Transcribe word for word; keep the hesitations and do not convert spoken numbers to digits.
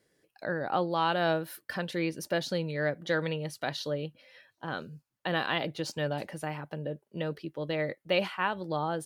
or a lot of countries, especially in Europe, Germany especially, um, and I, I just know that because I happen to know people there, they have laws